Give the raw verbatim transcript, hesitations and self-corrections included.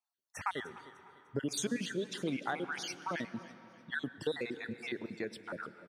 tired. But as soon as you reach for the Irish Spring, your day immediately gets better.